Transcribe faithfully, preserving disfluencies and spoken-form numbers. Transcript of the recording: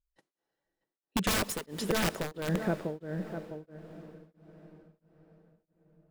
He drops it into the cup holder, cup holder, cup holder.